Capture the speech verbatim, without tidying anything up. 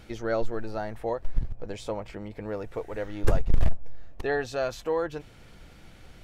these rails were designed for, but there's so much room you can really put whatever you like in there. There's uh, storage and